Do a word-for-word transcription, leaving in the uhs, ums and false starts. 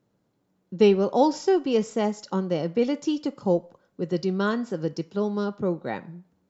They will also be assessed on their ability to cope with the demands of a diploma programme.